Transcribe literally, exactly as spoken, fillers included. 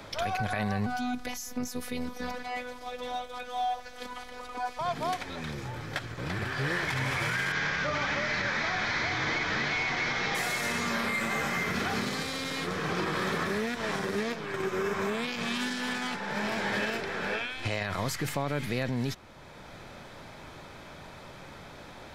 Streckenrennen die besten zu finden. Herausgefordert werden nicht